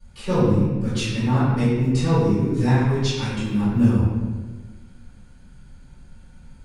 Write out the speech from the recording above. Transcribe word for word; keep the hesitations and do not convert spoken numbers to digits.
Kill me, but you cannot make me tell you that which I do not know.